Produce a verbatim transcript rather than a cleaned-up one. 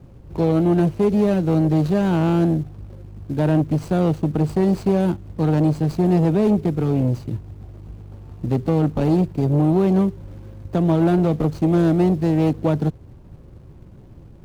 con una feria donde ya han garantizado su presencia organizaciones de veinte provincias de todo el país, que es muy bueno. Estamos hablando aproximadamente de cuatrocientos